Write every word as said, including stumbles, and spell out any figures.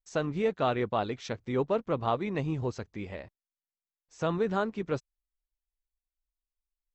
संघीय कार्यपालिक शक्तियों पर प्रभावी नहीं हो सकती है। संविधान की